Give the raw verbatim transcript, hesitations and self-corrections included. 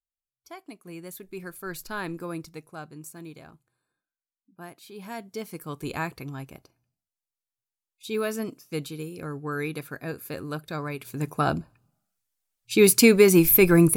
Technically, this would be her first time going to the club in Sunnydale, but she had difficulty acting like it. She wasn't fidgety or worried if her outfit looked all right for the club. She was too busy figuring